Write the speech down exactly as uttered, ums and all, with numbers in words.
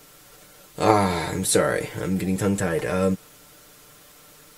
Ah, I'm sorry. I'm getting tongue-tied. Um,